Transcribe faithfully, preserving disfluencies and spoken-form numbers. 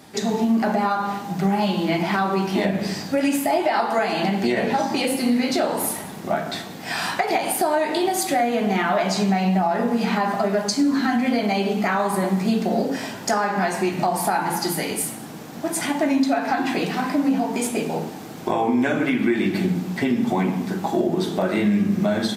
Talking about brain and how we can yes. really save our brain and be yes. the healthiest individuals. Right. Okay, so in Australia now, as you may know, we have over two hundred eighty thousand people diagnosed with Alzheimer's disease. What's happening to our country? How can we help these people? Well, nobody really can pinpoint the cause, but in most